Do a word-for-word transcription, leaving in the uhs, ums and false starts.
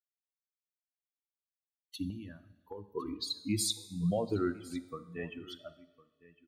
Tinea corporis is moderately contagious and